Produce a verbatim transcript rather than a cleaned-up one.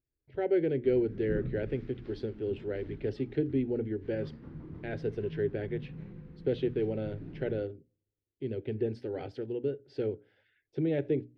Probably going to go with Derek here. I think fifty percent feels right because he could be one of your best assets in a trade package, especially if they want to try to, you know, condense the roster a little bit. So to me, I think